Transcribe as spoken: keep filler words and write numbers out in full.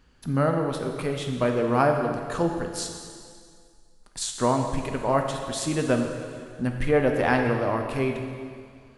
The murmur was occasioned by the arrival of the culprits. A strong picket of archers preceded them and appeared at the angle of the arcade.